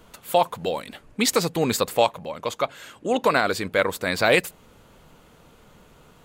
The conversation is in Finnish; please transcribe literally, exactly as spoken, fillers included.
fuckboyn. Mistä sä tunnistat fuckboyn? Koska ulkonäöllisin perustein sä et